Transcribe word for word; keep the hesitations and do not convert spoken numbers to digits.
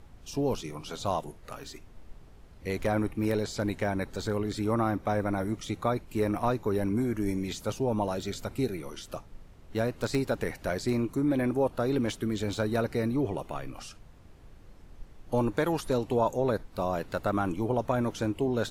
suosion se saavuttaisi. Ei käynyt mielessänikään, että se olisi jonain päivänä yksi kaikkien aikojen myydyimmistä suomalaisista kirjoista, ja että siitä tehtäisiin kymmenen vuotta ilmestymisensä jälkeen juhlapainos. On perusteltua olettaa, että tämän juhlapainoksen tullessa